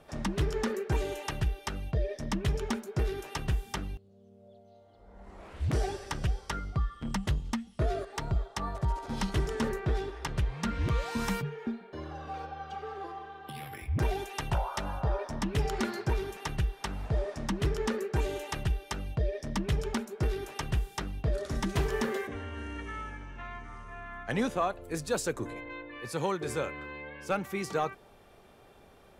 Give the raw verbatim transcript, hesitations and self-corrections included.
A new thought is just a cookie. It's a whole dessert. Sun Feast Dark